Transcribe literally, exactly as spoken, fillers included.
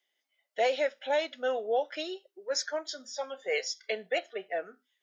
They have played Milwaukee, Wisconsin Summerfest, and Bethlehem